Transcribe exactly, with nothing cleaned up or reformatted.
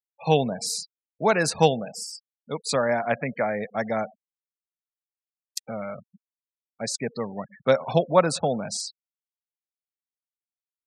wholeness. What is wholeness? Oops, sorry, I, I think I, I got, uh, I skipped over one. But whole, what is wholeness?